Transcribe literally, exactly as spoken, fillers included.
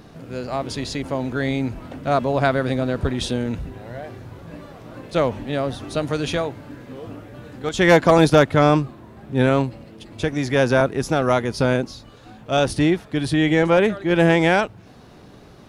There's obviously Seafoam Green, uh, but we'll have everything on there pretty soon. All right. So, you know, something for the show. Go check out Callings dot com. You know, check these guys out. It's not rocket science. Uh, Steve, good to see you again, buddy. Good to hang out.